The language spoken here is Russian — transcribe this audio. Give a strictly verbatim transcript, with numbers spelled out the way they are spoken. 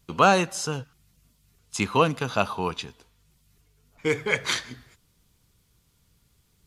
улыбается, тихонько хохочет.